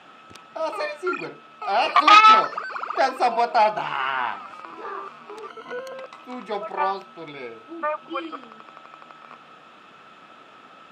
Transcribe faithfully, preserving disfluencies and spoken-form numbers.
Asa yung sigot? Ah, Sucio! Kansabotada! Sucio prostule!